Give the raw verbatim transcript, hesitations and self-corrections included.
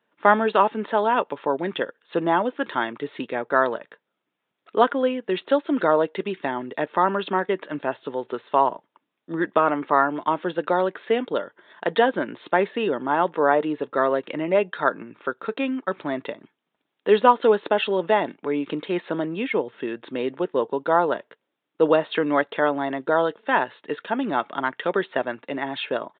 Farmers often sell out before winter, so now is the time to seek out garlic. Luckily, there's still some garlic to be found at farmers markets and festivals this fall. Root Bottom Farm offers a garlic sampler, a dozen spicy or mild varieties of garlic in an egg carton for cooking or planting. There's also a special event where you can taste some unusual foods made with local garlic. The Western North Carolina Garlic Fest is coming up on October seventh in Asheville,